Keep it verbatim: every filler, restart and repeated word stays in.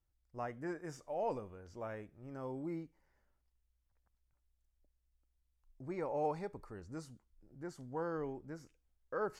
Like, this, it's all of us. Like, you know, we we are all hypocrites. This this world, this earth